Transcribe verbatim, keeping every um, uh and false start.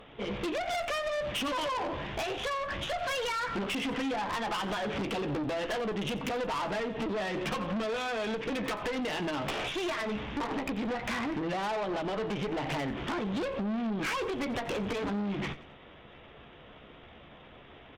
يجيب لي كلب. شوفوا ايه شو شو فيها؟ شو شو فيها؟ انا بعد ناقصني كلب بالبيت، انا بدي اجيب كلب عبايتي لا طب ما الاثنين مكفيني انا. شو يعني؟ ما بدك تجيب لك كلب؟ لا والله ما بدي اجيب لك كلب. طيب هيدي بدك قدام